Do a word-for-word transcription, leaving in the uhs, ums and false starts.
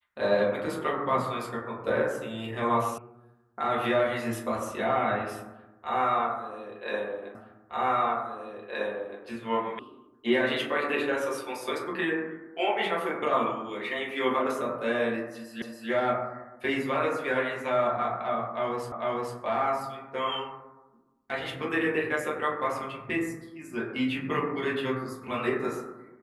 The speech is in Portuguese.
É, muitas preocupações que acontecem em relação a viagens espaciais, a, é, é, a é, é, desenvolvimento. E a gente pode deixar essas funções porque o homem já foi para a Lua, já enviou vários satélites, já fez várias viagens a- a- a- ao, es- ao espaço. Então, a gente poderia deixar essa preocupação de pesquisa e de procura de outros planetas